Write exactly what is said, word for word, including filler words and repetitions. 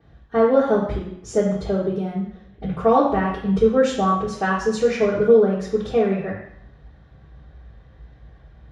"I will help you," said the toad again, and crawled back into her swamp as fast as her short little legs would carry her.